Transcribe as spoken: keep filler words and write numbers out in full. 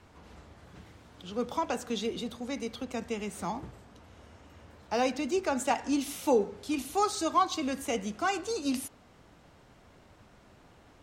Je reprends parce que j'ai, j'ai trouvé des trucs intéressants. Alors, il te dit comme ça, il faut, qu'il faut se rendre chez le tzaddik. Quand il dit il faut,